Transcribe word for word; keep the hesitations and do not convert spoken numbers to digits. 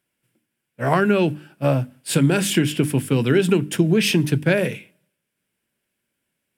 There are no uh, semesters to fulfill. There is no tuition to pay.